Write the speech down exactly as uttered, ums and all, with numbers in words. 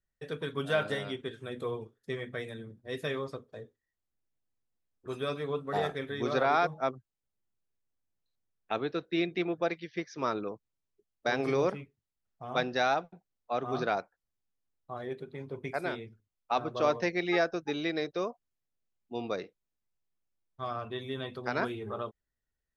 तो फिर गुजरात जाएंगे, फिर नहीं तो सेमीफाइनल में ऐसा ही हो सकता है। गुजरात भी बहुत बढ़िया हाँ, खेल रही है यार अभी तो। गुजरात अब अभी तो तीन टीम ऊपर की फिक्स मान लो। कौन सी कौन बैंगलोर, सी? हाँ। पंजाब और हाँ। गुजरात। हाँ, ये तो तीन तो है फिक्स ना। ही है। अब हाँ बराबर। चौथे के लिए या तो दिल्ली नहीं तो मुंबई। हाँ, दिल्ली नहीं तो है ना। मुंबई है बराबर।